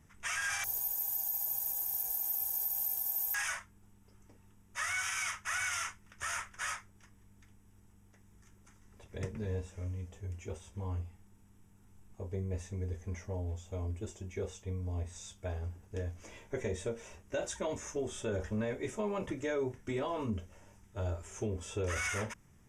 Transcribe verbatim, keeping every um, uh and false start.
It's a bit there, so I need to adjust my, I've been messing with the controls, so I'm just adjusting my span there. Okay, so that's gone full circle. Now if I want to go beyond uh, full circle,